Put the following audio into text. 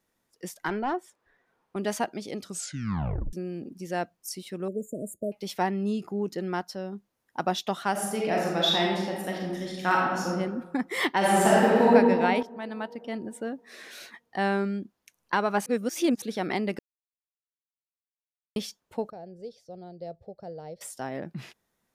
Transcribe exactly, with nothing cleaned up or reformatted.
ist anders. Und das hat mich interessiert. Dieser psychologische Aspekt. Ich war nie gut in Mathe, aber Stochastik, also Wahrscheinlichkeitsrechnung, kriege ich gerade noch so hin. Also es hat für Poker gereicht, meine Mathekenntnisse. Ähm, aber was wirklich am Ende nicht Poker an sich, sondern der Poker-Lifestyle.